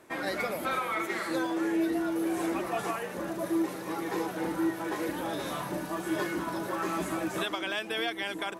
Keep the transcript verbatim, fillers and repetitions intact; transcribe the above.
Eh, चलो para que la gente vea que en el cartel